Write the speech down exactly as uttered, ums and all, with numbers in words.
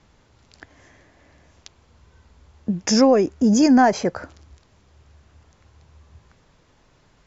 джой иди нафиг